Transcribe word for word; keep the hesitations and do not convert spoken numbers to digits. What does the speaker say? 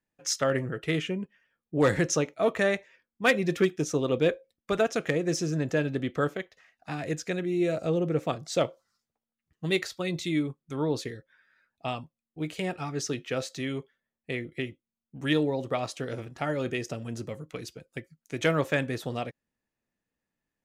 starting rotation where it's like, okay, might need to tweak this a little bit, but that's okay. This isn't intended to be perfect. Uh, it's going to be a, a little bit of fun. So let me explain to you the rules here. Um, we can't obviously just do a, a real world roster of entirely based on wins above replacement. Like the general fan base will not